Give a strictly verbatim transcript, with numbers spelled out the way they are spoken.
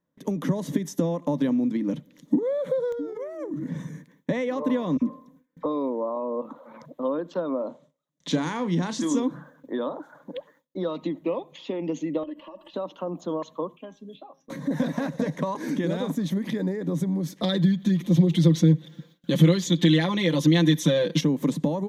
Und CrossFit-Star Adrian Mundwiller. Hey Adrian! Oh wow! Hallo zusammen! Ciao, wie hast du es so? Ja, ja, tipptopp. Schön, dass ich da den Cut geschafft habe, um als Podcast zu schaffen. Der Cut, genau. Ja, das ist wirklich eine Ehre, das muss eindeutig, das musst du so sehen. Ja, für uns natürlich auch eine Ehre. Also wir haben jetzt äh, schon vor ein paar